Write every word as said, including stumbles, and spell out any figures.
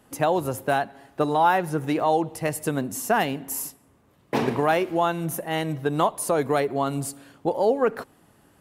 tells us that the lives of the Old Testament saints, the great ones and the not so great ones, were all recorded